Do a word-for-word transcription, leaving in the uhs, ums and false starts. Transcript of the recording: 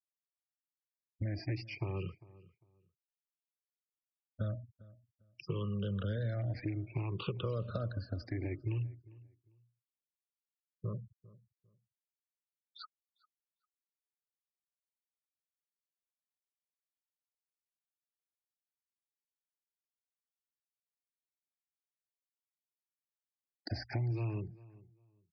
Das ist echt schade. Ja. So in dem Dreh, ja, auf jeden Fall. Am Treptower Park ist das direkt, ne? Ja. Das kann sein.